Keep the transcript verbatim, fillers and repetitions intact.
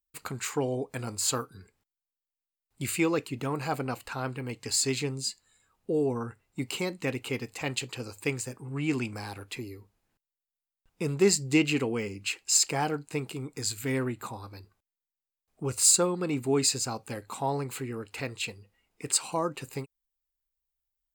of control and uncertain. You feel like you don't have enough time to make decisions, or you can't dedicate attention to the things that really matter to you. In this digital age, scattered thinking is very common. With so many voices out there calling for your attention, it's hard to think